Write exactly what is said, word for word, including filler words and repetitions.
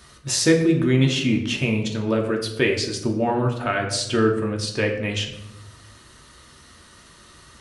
The sickly greenish hue changed in Leverett's face as the warmer tide stirred from its stagnation.